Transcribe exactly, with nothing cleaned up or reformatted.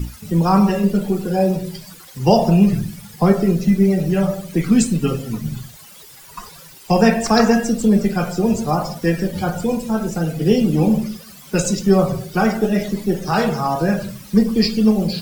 im Rahmen der interkulturellen Wochen heute in Tübingen hier begrüßen dürfen. Vorweg zwei Sätze zum Integrationsrat. Der Integrationsrat ist ein Gremium, das sich für gleichberechtigte Teilhabe, Mitbestimmung und